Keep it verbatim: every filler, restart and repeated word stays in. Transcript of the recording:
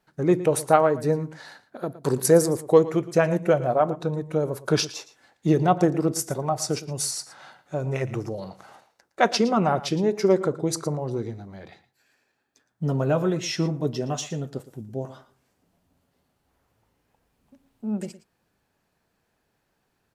Нали? То става един процес, в който тя нито е на работа, нито е в къщи. И едната и другата страна всъщност не е доволна. Така че има начини, човек ако иска може да ги намери. Намалява ли шурбаджанашината в подбора?